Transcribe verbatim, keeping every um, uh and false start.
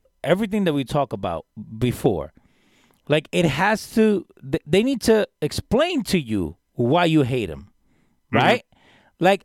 everything that we talk about before, like it has to, they need to explain to you why you hate him, right? Mm-hmm. Like